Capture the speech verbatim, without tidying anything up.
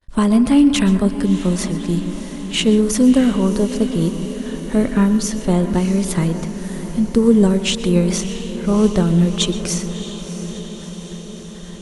Valentine trembled convulsively. She loosened her hold of the gate, her arms fell by her side, and two large tears rolled down her cheeks.